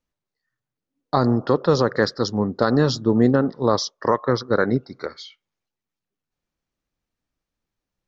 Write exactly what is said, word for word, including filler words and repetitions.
En totes aquestes muntanyes dominen les roques granítiques.